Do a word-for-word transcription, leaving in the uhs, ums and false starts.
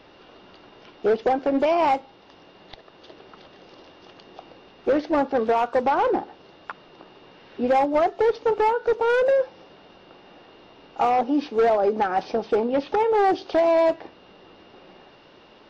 Here's one from Dad. Here's one from Barack Obama. You don't want this from Barack Obama? Oh, he's really nice. He'll send you a stimulus check.